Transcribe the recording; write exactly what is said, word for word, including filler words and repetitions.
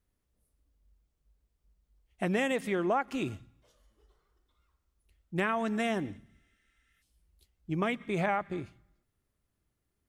And then if you're lucky, now and then, you might be happy